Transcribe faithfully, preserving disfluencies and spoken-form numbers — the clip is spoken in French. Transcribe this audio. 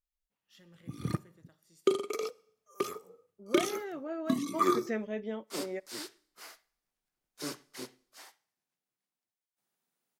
J'aimerais bien en fait être artiste. Ouais, ouais, ouais, je pense que t'aimerais bien. Et...